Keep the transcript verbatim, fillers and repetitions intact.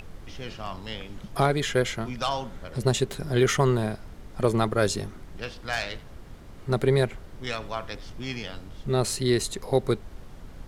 А вишеша значит лишенное разнообразия. Например, у нас есть опыт